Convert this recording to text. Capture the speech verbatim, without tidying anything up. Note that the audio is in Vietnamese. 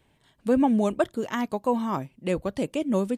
với mong muốn bất cứ ai có câu hỏi đều có thể kết nối với